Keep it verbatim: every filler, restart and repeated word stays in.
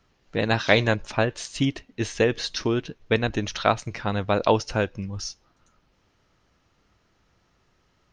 Wer nach Rheinland-Pfalz zieht, ist selbst schuld, wenn er den Straßenkarneval aushalten muss.